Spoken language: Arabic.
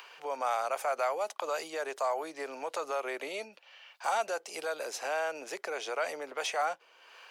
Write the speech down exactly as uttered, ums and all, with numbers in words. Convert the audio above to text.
ومع رفع دعوات قضائية لتعويض المتضررين عادت إلى الأذهان ذكرى الجرائم البشعة